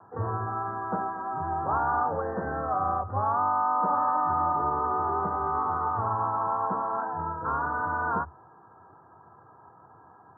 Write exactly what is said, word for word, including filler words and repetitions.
while we're apart.